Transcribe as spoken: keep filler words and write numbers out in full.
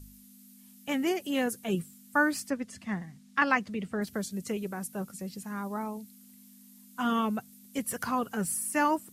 And there is a first of its kind. I like to be the first person to tell you about stuff because that's just how I roll. Um, it's called a self